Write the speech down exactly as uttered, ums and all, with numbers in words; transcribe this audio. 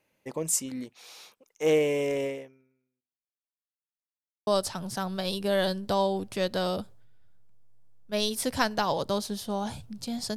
给consigli e我厂商每一个人都觉得每一次看到我都是说，哎，你今天身